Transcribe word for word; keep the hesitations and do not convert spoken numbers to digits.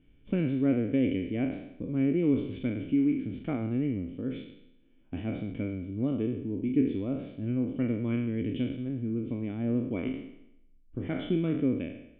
Plans rather vague as yet, but my idea was to spend a few weeks in Scotland and England first. I have some cousins in London who will be good to us, and an old friend of mine married a gentleman who lives on the Isle of Wight. Perhaps we might go there.